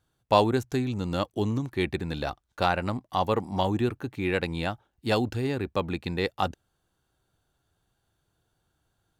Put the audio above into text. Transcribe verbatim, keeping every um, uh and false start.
പൗരസ്ത്യയിൽ നിന്ന് ഒന്നും കേട്ടിരുന്നില്ല, കാരണം അവർ മൗര്യർക്ക് കീഴടങ്ങിയ യൗധേയ റിപ്പബ്ലിക്കിന്റെ അധി